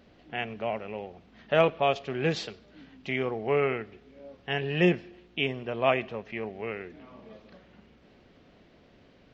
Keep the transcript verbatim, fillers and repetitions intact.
and God alone. Help us to listen to your word and live in the light of your word.